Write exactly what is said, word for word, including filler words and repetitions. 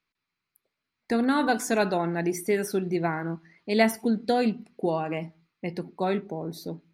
Tornò verso la donna distesa sul divano, e le auscultò il cuore, le toccò il polso.